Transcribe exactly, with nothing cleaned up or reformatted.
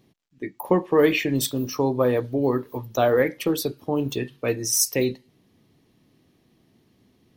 The corporation is controlled by a board of directors appointed by the state.